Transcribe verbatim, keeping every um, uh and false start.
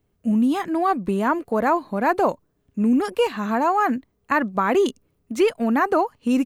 ᱩᱱᱤᱭᱟᱜ ᱱᱚᱶᱟ ᱵᱮᱭᱟᱢ ᱠᱚᱨᱟᱣ ᱦᱚᱨᱟ ᱫᱚ ᱱᱩᱱᱟᱹᱜ ᱜᱮ ᱦᱟᱦᱟᱲᱟᱣᱟᱱ ᱟᱨ ᱵᱟᱹᱲᱤᱡ ᱡᱮ ᱚᱱᱟ ᱫᱚ ᱦᱤᱨᱠᱷᱟᱹ ᱾